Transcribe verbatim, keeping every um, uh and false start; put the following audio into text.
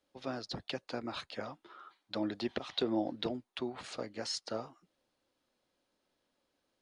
Province de Catamarca dans le département d'Antofagasta.